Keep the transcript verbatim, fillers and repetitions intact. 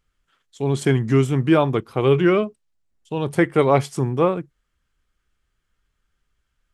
Sonra senin gözün bir anda kararıyor. Sonra tekrar açtığında